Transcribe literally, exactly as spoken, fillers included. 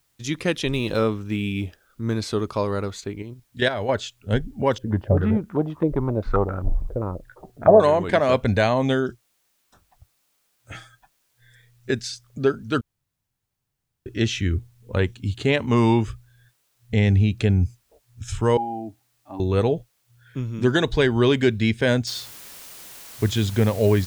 Did you catch any of the Minnesota Colorado State game? Yeah, I watched. I watched a good chunk of it. What did you think of Minnesota? I'm kind of. I don't know. I'm kind of up and down. They're. It's they're they're issue. Like he can't move, and he can throw a little. Mm-hmm. They're going to play really good defense, which is going to always